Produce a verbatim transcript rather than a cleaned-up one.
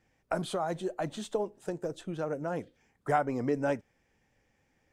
I'm sorry, I just, I just don't think that's Who's Out at Night, grabbing a midnight